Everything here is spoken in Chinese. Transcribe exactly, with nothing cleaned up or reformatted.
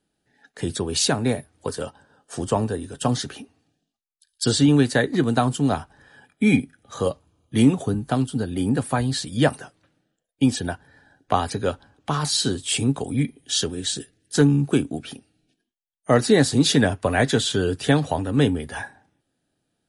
可以作为项链或者服装的一个装饰品。只是因为在日文当中啊，玉和灵魂当中的灵的发音是一样的，因此呢，把这个八尺群狗玉视为是珍贵物品。而这件神器呢，本来就是天皇的妹妹的，